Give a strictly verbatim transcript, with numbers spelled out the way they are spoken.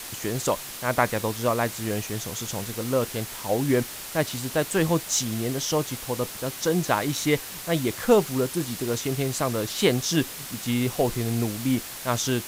选手。那大家都知道赖志源选手是从这个乐天桃园，那其实在最后几年的时候，其实投的比较挣扎一些，那也克服了自己这个先天上的限制以及后天的努力，那是